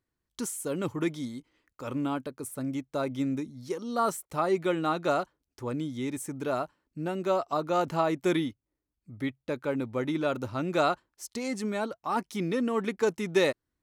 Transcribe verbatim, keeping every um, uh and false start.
ಇಷ್ಟ್ ಸಣ್ ಹುಡಗಿ ಕರ್ನಾಟಕ್ ಸಂಗೀತ್ದಾಗಿಂದ್ ಎಲ್ಲಾ ಸ್ಥಾಯಿಗಳ್ನಾಗ ಧ್ವನಿ ಏರಸಿದ್ರ ನಂಗ ಅಗಾಧ ಆಯ್ತರಿ, ಬಿಟ್ಟಕಣ್ ಬಡಿಲಾರ್ದ್ ಹಂಗ ಸ್ಟೇಜ್ ಮ್ಯಾಲ್ ಆಕಿನ್ನೇ ನೋಡ್ಲಿಕತ್ತಿದ್ದೆ.